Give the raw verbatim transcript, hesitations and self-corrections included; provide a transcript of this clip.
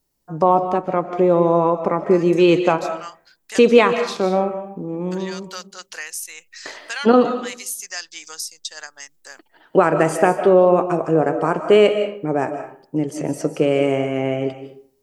botta proprio, proprio Mi di vita. piacciono, Ti piacciono? piacciono? gli Mm. otto otto tre, sì, però non li ho mai Non- visti dal vivo, sinceramente. Guarda, è stato, allora, a parte, vabbè, nel senso che